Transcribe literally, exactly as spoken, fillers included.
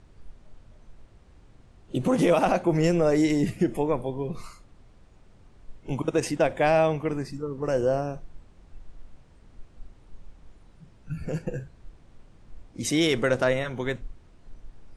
Y porque vas comiendo ahí poco a poco. Un cortecito acá, un cortecito por allá. Y sí, pero está bien, porque